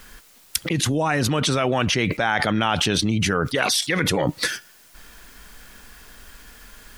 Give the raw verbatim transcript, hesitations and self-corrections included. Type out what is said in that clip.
It's why, as much as I want Jake back, I'm not just knee-jerk. Yes, give it to him.